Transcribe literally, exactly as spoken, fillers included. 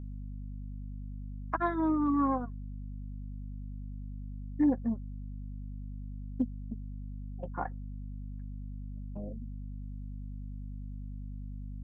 ああ。うんうん。うんうん。はいはい。うん。